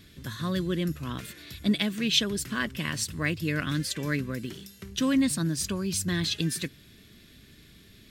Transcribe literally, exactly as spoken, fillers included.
The Hollywood Improv, and every show is podcast right here on Storyworthy. Join us on the Story Smash Instagram.